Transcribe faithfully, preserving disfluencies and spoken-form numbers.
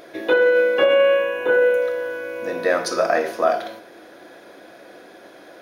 then down to the A flat.